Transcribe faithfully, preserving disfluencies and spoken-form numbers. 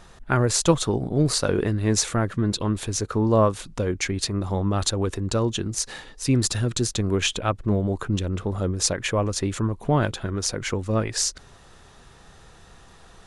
Aristotle also, in his fragment on physical love, though treating the whole matter with indulgence, seems to have distinguished abnormal congenital homosexuality from acquired homosexual vice.